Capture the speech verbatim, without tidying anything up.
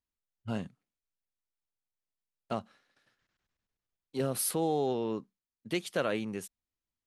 はい。あ、いや、そう、できたらいいんです。